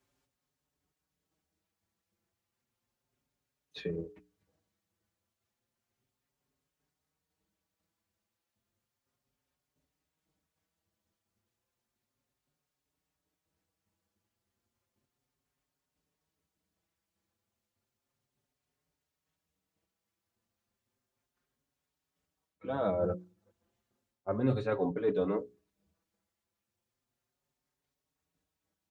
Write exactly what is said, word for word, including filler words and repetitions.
Sí, claro. A menos que sea completo, ¿no?